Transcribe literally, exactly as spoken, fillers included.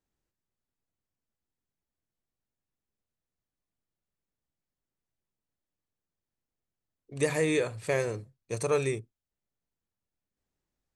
دي حقيقة فعلا، يا ترى ليه؟